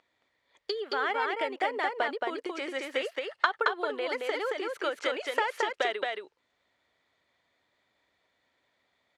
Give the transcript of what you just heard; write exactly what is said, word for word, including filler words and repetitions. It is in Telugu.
ఈ వారానికంతా నా పని పూర్తి చేసేస్తే అప్పుడు ఓ నెల సెలవు తీసుకోవచ్చని సార్ చెప్పారు.